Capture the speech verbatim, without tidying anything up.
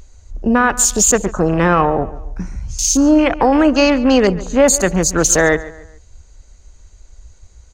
Not specifically, no. He only gave me the gist of his research.